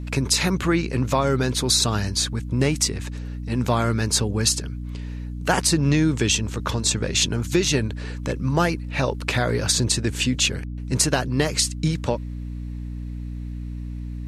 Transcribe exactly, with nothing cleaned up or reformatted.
Contemporary environmental science with native environmental wisdom. That's a new vision for conservation, a vision that might help carry us into the future, into that next epoch.